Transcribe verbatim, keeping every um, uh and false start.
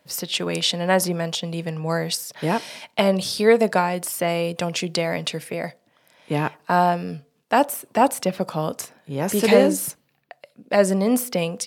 situation. And as you mentioned, even worse. Yeah. And hear the guides say, don't you dare interfere. Yeah. Um, that's, that's difficult. Yes, because it is. As an instinct,